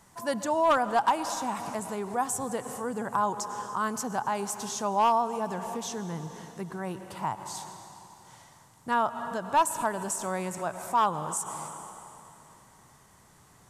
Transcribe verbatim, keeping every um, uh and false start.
the door of the ice shack as they wrestled it further out onto the ice to show all the other fishermen the great catch. Now, the best part of the story is what follows.